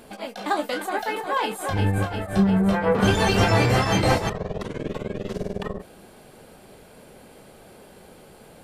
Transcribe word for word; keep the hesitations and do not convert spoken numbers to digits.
Elephants are afraid of mice.